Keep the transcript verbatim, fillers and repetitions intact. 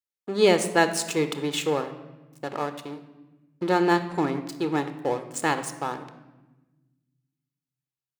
Yes, that's true to be sure, said Archie, and on that point he went forth satisfied.